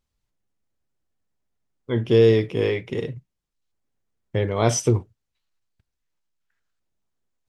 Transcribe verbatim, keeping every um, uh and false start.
Ok, ok, ok. Bueno, vas tú.